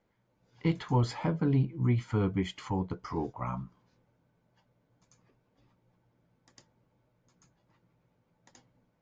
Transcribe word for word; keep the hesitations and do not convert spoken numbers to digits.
It was heavily refurbished for the program.